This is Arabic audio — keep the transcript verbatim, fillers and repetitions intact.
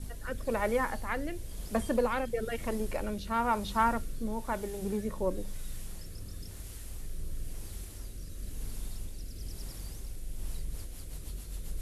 ادخل عليها اتعلم بس بالعربي. الله يخليك، انا مش هعرف مش هعرف مواقع بالانجليزي خالص.